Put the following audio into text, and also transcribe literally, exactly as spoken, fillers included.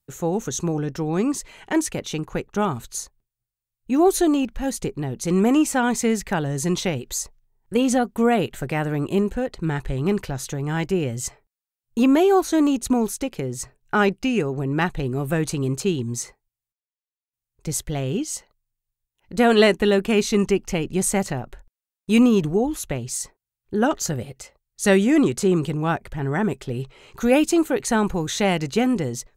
four for smaller drawings and sketching quick drafts. You also need post-it notes in many sizes, colours and shapes. These are great for gathering input, mapping and clustering ideas. You may also need small stickers, ideal when mapping or voting in teams. Displays. Don't let the location dictate your setup. You need wall space, lots of it, so you and your team can work panoramically, creating, for example, shared agendas